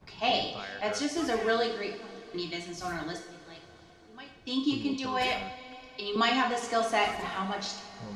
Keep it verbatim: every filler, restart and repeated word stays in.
Okay, Fire that's just is a really great point for any business owner listening. Like, you might think you can do it, and you might have the skill set, but how much